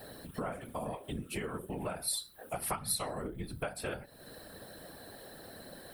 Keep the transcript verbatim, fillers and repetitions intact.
Proud are endurable less. A fast sorrow is better